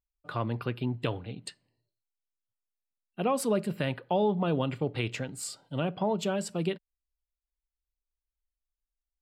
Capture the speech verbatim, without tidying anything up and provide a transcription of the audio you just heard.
com and clicking donate. I'd also like to thank all of my wonderful patrons, and I apologize if I get